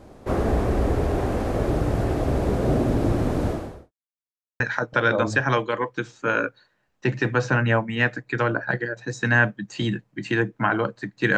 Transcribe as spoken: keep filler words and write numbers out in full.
حتى اه. النصيحة لو جربت في تكتب مثلا يومياتك كده ولا حاجة، هتحس إنها بتفيدك بتفيدك مع الوقت كتير.